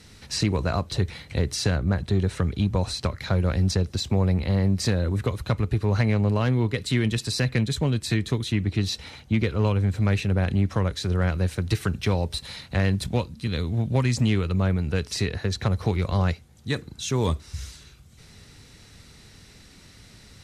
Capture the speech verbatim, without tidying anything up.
see what they're up to. It's uh, Matt Duda from e boss dot co dot n z this morning, and uh, we've got a couple of people hanging on the line. We'll get to you in just a second. Just wanted to talk to you because you get a lot of information about new products that are out there for different jobs, and what you know what is new at the moment that has kind of caught your eye. Yep, sure.